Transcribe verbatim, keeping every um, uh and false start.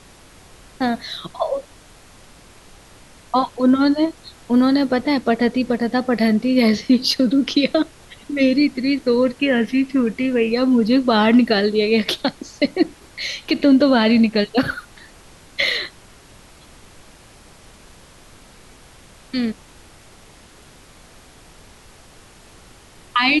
हाँ। और, और उन्होंने उन्होंने पता है पठती पठता पठंती जैसे ही शुरू किया, मेरी इतनी जोर की हंसी छूटी भैया, मुझे बाहर निकाल दिया गया क्लास से कि तुम तो बाहर ही निकल जाओ। हम्म।